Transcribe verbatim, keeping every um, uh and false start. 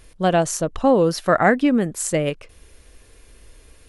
Let us suppose, for argument's sake,